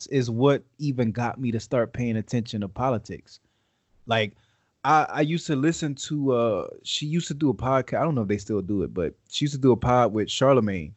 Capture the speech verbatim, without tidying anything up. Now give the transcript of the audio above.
is what even got me to start paying attention to politics. Like, I, I used to listen to, uh, she used to do a podcast. I don't know if they still do it, but she used to do a pod with Charlemagne.